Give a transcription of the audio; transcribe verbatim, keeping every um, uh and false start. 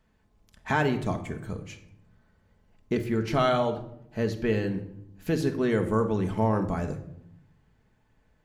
How do you talk to your coach? If your child has been physically or verbally harmed by the